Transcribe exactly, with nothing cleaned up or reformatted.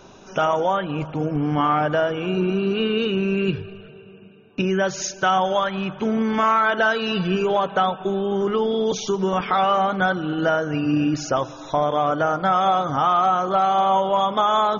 استويتم عليه إذا استويتم عليه وتقولوا سبحان الذي سخر لنا هذا وما